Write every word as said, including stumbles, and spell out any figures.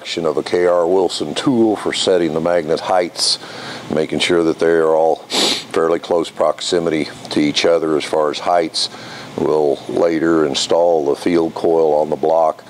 Of a K R Wilson tool for setting the magnet heights, making sure that they are all fairly close proximity to each other as far as heights. We'll later install the field coil on the block